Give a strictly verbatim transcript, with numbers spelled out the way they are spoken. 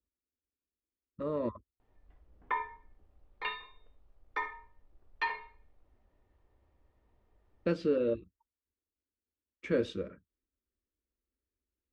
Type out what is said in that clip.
哦，但是确实，